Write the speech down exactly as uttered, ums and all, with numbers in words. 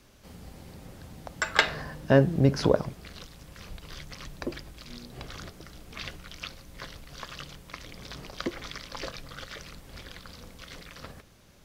and mix well.